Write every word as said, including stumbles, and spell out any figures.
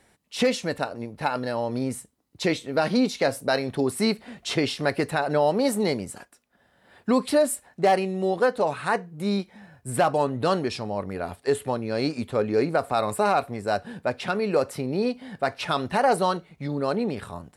چشم طعنه‌آمیز چشم و هیچ کس بر این توصیف چشمک طعنه‌آمیز نمیزد. لوکرس در این موقع تا حدی زباندان به شمار می رفت. اسپانیایی، ایتالیایی و فرانسه حرف می زد و کمی لاتینی و کمتر از آن یونانی می خواند.